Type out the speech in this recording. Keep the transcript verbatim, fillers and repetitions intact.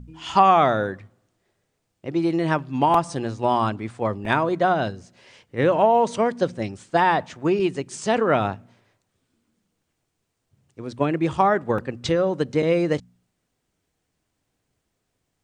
hard. Maybe he didn't have moss in his lawn before. Now he does. All sorts of things, thatch, weeds, et cetera. It was going to be hard work until the day that